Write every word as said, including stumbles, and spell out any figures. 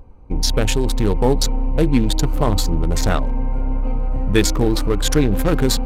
Special steel bolts are used to fasten the nacelle. This calls for extreme focus